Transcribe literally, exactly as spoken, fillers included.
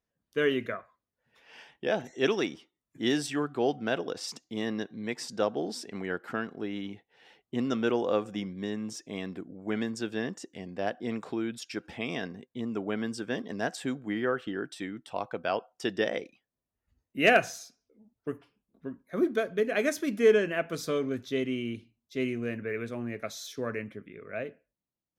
There you go. Yeah, Italy is your gold medalist in mixed doubles, and we are currently in the middle of the men's and women's event, and that includes Japan in the women's event, and that's who we are here to talk about today. Yes. We're, we're, have we been, I guess we did an episode with J D J D Lin, but it was only like a short interview, right?